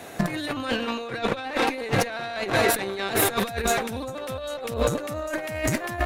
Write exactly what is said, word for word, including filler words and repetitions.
दिल मन मोर बहके जाए सैया सबर हो।